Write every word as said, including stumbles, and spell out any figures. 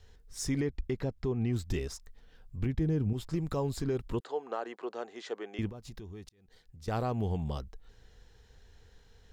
সিলেট একাত্তর news desk, ব্রিটেনের মুসলিম কাউন্সিলের প্রথম নারী প্রধান হিসেবে নির্বাচিত হয়েছেন জারা মোহাম্মদ।